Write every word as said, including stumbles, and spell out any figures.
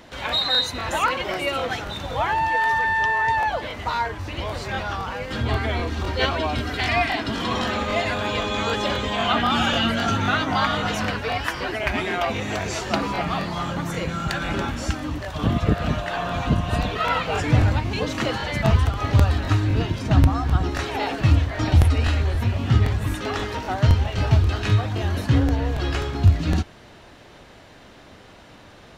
I curse my siblings. Like fired fish. My mom is convinced that I'm sick. Well, he should just based on what you tell mom I had. Steve was stopped her, made her break down school.